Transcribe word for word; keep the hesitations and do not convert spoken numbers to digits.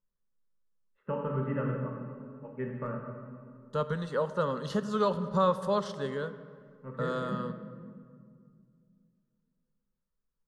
Ich glaube, da wird jeder mitmachen. Auf jeden Fall. Da bin ich auch der Meinung. Ich hätte sogar auch ein paar Vorschläge. Okay. Äh,